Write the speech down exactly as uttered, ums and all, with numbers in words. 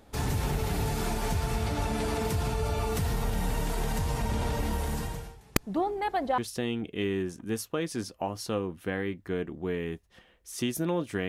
Interesting is this place is also very good with seasonal drinks.